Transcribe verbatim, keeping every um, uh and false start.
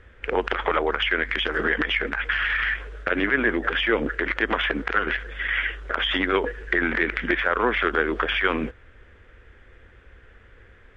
otras colaboraciones que ya le voy a mencionar. A nivel de educación, el tema central ha sido el del desarrollo de la educación